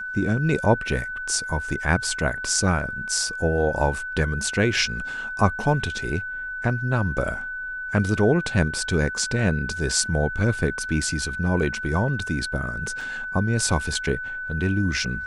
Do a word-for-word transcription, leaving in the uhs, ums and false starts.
The only objects of the abstract science or of demonstration are quantity and number, and that all attempts to extend this more perfect species of knowledge beyond these bounds are mere sophistry and illusion.